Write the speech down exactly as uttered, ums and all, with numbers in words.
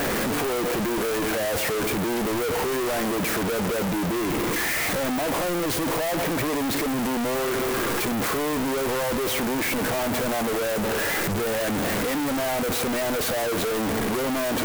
for it to be very fast, for it to be the real query language for WebDB. And my claim is that cloud computing is going to do more to improve the overall distribution of content on the web than any amount of semanticizing, romance